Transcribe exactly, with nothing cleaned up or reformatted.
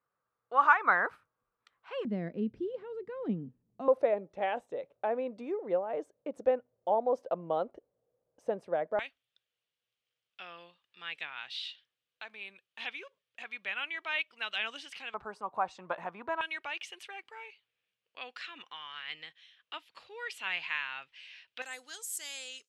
Well, hi, Murph. Hey there, A P. How's it going? Oh, fantastic. I mean, do you realize it's been almost a month since RAGBRAI? Oh my gosh. I mean, have you have you been on your bike? Now, I know this is kind of a personal question, but have you been on your bike since RAGBRAI? Oh, come on. Of course I have. But I will say